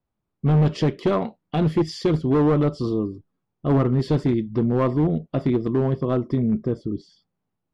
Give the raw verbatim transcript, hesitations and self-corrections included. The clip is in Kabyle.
Ma mačči akka, anef-it ssirt n wawal ad tẓeḍ, awren-is ad t-yeddem waḍu, ad t-yeḍlu i tɣaltin n tatut.